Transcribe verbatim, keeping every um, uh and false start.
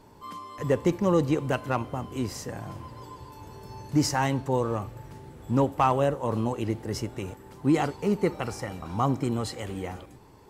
The technology of that ramp pump is uh, designed for no power or no electricity. We are eighty percent mountainous area.